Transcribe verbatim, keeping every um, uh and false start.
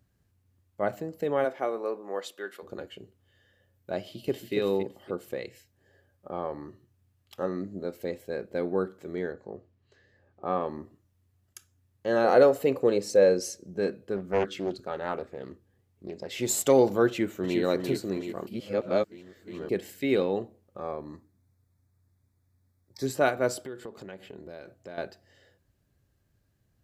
But I think they might have had a little bit more spiritual connection. That he could feel, he could feel her faith. Um, and the faith that, that worked the miracle. Um, and I, I don't think when he says that the virtue has gone out of him, he means like, she stole virtue from me, or like took something from me. He could feel um, just that, that spiritual connection that that